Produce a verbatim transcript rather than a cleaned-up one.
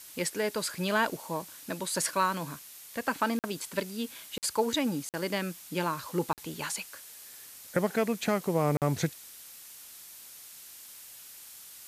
jestli je to schnilé ucho nebo seschlá noha. Teta Fanny navíc tvrdí, že z kouření se lidem dělá chlupatý jazyk. Eva Kadlčáková nám před